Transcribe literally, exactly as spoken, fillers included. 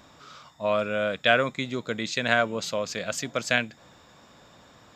और टायरों की जो कंडीशन है वो सौ से अस्सी परसेंट